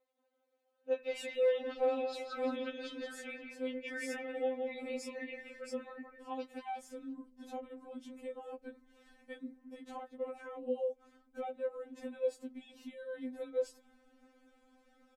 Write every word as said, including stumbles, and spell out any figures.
And they talked about how, well, God never intended us to be here. He intended us